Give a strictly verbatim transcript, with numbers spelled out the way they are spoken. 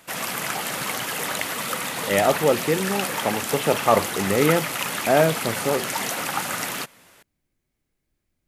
أطول كلمة خمستاشر حرف اللي هي أفصل.